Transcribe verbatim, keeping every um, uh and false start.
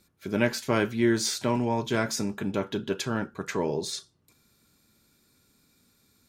For the next five years, "Stonewall Jackson" conducted deterrent patrols.